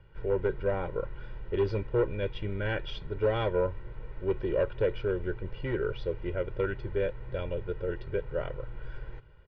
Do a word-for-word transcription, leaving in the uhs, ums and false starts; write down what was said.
four bit driver. It is important that you match the driver with the architecture of your computer. So if you have a thirty-two bit, download the thirty-two bit driver.